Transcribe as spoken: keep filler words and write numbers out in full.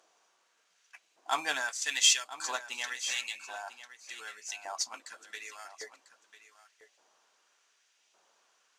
I'm gonna finish up I'm collecting everything and uh, everything do everything else. I'm gonna cut the video out here.